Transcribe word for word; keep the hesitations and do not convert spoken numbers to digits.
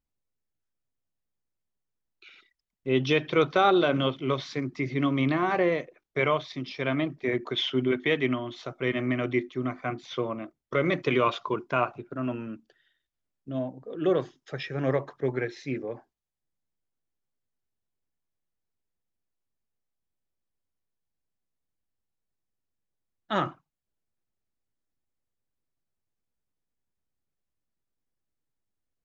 E Jethro Tull no- l'ho sentito nominare, però sinceramente que- sui due piedi non saprei nemmeno dirti una canzone. Probabilmente li ho ascoltati, però non... no. Loro facevano rock progressivo. Ah,